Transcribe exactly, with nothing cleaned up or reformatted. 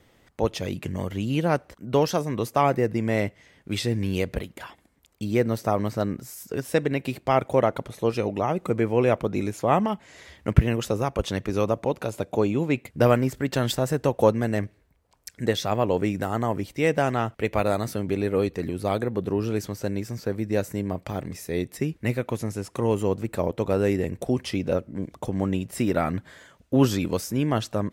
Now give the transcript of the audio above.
počeo ignorirat. Došao sam do stadija gdje me više nije briga. I jednostavno sam sebi nekih par koraka posložio u glavi koje bi volio podijeli s vama. No prije nego što započne epizoda podcasta koji uvijek da vam ispričam šta se to kod mene dešavalo ovih dana, ovih tjedana. Prije par dana su mi bili roditelji u Zagrebu, družili smo se, nisam se vidio s njima par mjeseci. Nekako sam se skroz odvikao od toga da idem kući, da komuniciram uživo s njima, šta